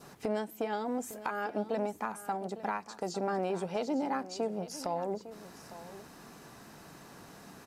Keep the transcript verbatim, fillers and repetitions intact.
Financiamos a implementação de práticas de manejo regenerativo do solo.